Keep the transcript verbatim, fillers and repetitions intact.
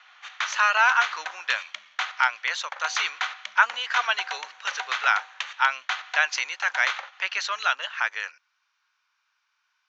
सारा आंखौ बुंदों, आं बे सप्तासिम आंनि खामानिखौ फोजोबोब्ला आं दानसेनि थाखाय भेकेसन लानो हागोन।